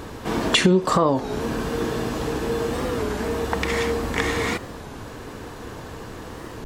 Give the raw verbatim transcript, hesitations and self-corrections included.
Too cold.